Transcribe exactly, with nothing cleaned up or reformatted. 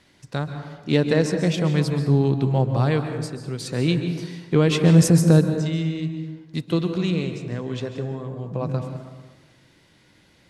Tá? E até essa questão mesmo do, do mobile que você trouxe aí, eu acho que é a necessidade de, de todo cliente, né? Hoje já tem uma, uma plataforma